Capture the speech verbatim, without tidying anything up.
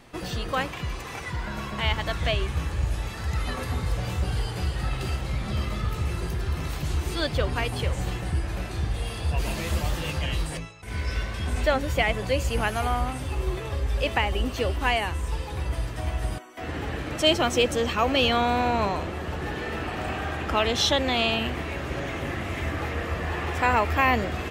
奇怪，哎，它的背四十九块九。这种是小孩子最喜欢的咯，一百零九块啊！这一双鞋子好美哦 ，collection 呢，超好看。